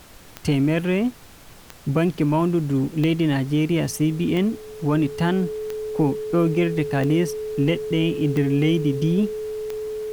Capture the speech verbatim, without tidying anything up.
temerre banki mawndu du leydi Nigeria C B N woni tan ko ƴoogirde kalis leɗɗe e nder leydi ndi